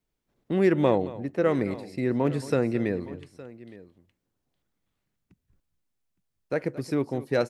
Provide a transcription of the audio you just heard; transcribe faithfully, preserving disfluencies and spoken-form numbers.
Um irmão, literalmente, assim, irmão de sangue mesmo. Será que é possível confiar